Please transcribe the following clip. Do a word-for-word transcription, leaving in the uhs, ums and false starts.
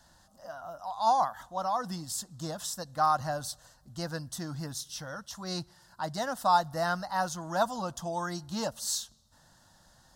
uh, are. What are these gifts that God has given to His church? We identified them as revelatory gifts.